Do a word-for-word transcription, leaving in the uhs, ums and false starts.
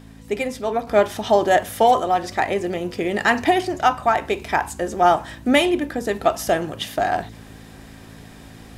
The Guinness World Record for holder for the largest cat is a Maine Coon, and Persians are quite big cats as well, mainly because they've got so much fur.